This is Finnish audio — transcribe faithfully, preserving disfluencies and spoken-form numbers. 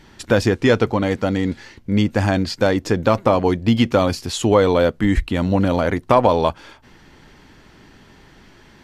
Tällaisia tietokoneita, niin niitähän sitä itse dataa voi digitaalisesti suojella ja pyyhkiä monella eri tavalla.